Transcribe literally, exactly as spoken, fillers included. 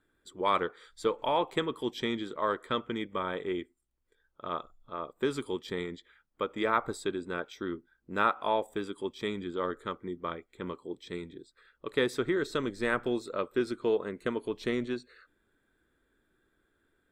water. So all chemical changes are accompanied by a uh, uh, physical change, but the opposite is not true. Not all physical changes are accompanied by chemical changes. Okay, so here are some examples of physical and chemical changes.